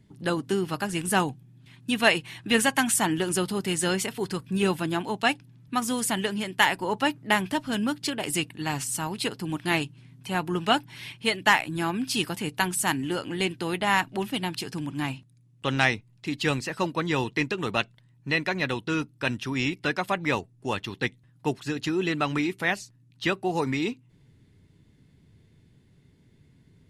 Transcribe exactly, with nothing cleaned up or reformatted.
đầu tư vào các giếng dầu. Như vậy, việc gia tăng sản lượng dầu thô thế giới sẽ phụ thuộc nhiều vào nhóm OPEC, mặc dù sản lượng hiện tại của OPEC đang thấp hơn mức trước đại dịch là sáu triệu thùng một ngày. Theo Bloomberg, hiện tại nhóm chỉ có thể tăng sản lượng lên tối đa bốn phẩy năm triệu thùng một ngày. Tuần này, thị trường sẽ không có nhiều tin tức nổi bật, nên các nhà đầu tư cần chú ý tới các phát biểu của Chủ tịch Cục Dự trữ Liên bang Mỹ Fed trước Quốc hội Mỹ.